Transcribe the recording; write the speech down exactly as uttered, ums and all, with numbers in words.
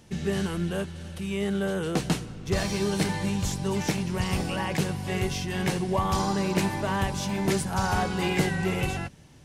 Been unlucky in love. Jackie was a peach, though she drank like a fish, and at one eighty-five she was hardly a dish.